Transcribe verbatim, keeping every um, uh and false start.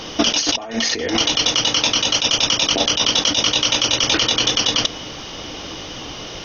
spikes here.